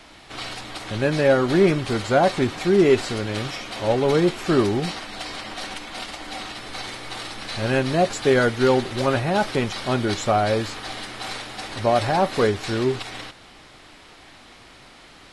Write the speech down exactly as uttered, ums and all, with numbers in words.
And then they are reamed to exactly three eighths of an inch all the way through. And then next they are drilled one and a half inch undersize about halfway through